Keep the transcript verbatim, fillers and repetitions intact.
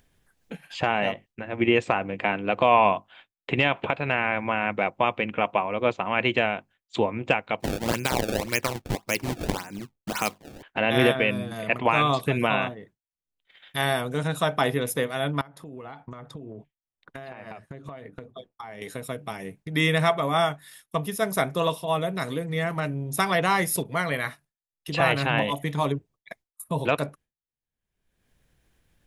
ใช่ครับนะครับวิทยาศาสตร์เหมือนกันแล้วก็ทีเนี้ยพัฒนามาแบบว่าเป็นกระเป๋าแล้วก็สามารถที่จะสวมจากกระเป๋านั้นได้เลยไม่ต้องติดไปที่ฐานนะครับอันนั้นอ่าก็จะเป็นแอดมันก็วานซ์ขึ้นมาค่อยๆอ่ามันก็ค่อยๆไปทีละสเต็ปอันนั้นมาร์คทูละมาร์คทูอ่าใช่ครับค่อยๆค่อยๆไปค่อยๆไปดีนะครับแบบว่าความคิดสร้างสรรค์ตัวละครและหนังเรื่องนี้มันสร้างรายได้สูงมากเลยนะคิดว่านะใช่ใช่บ็อกออฟฟิศฮอลลีวูดโอ้โหแล้วกระ